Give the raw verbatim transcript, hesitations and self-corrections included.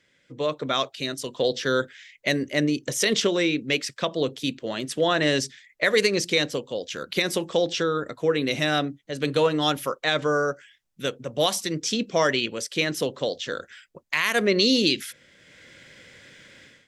book about cancel culture, and and the essentially makes a couple of key points. One is everything is cancel culture. Cancel culture, according to him, has been going on forever. The, the Boston Tea Party was cancel culture. Adam and Eve